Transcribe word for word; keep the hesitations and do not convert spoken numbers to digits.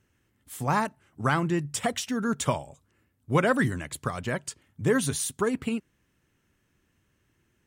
Flat, rounded, textured, or tall, whatever your next project, there's a spray paint